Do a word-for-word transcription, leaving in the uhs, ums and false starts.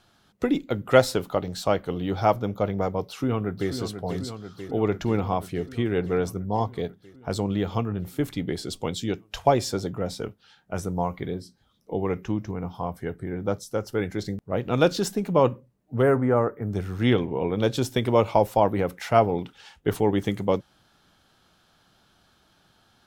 pretty aggressive cutting cycle. You have them cutting by about three hundred basis points over a two and a half year period, whereas the market has only one hundred fifty basis points. So you're twice as aggressive as the market is over a two, two and a half year period. That's, that's very interesting, right? Now let's just think about where we are in the real world, and let's just think about how far we have traveled before we think about